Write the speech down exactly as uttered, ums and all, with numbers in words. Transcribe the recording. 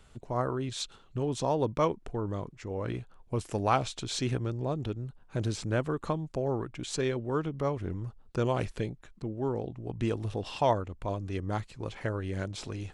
inquiries, knows all about poor Mountjoy, was the last to see him in London, and has never come forward to say a word about him, then I think the world will be a little hard upon the immaculate Harry Annesley.